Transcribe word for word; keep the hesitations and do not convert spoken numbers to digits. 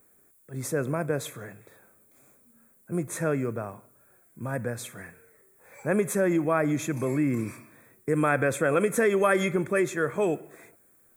But he says, my best friend. Let me tell you about my best friend. Let me tell you why you should believe in my best friend. Let me tell you why you can place your hope